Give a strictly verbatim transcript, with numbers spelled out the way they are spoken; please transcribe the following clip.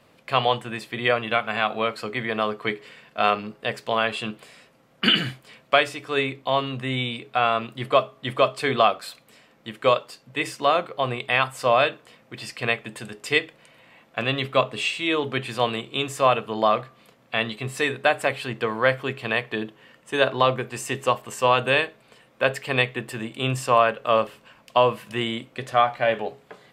come onto this video and you don't know how it works, I'll give you another quick um, explanation. Basically, on the um, you've got you've got two lugs. You've got this lug on the outside, which is connected to the tip, and then you've got the shield, which is on the inside of the lug, and you can see that that's actually directly connected. See that lug that just sits off the side there? That's connected to the inside of of the guitar cable.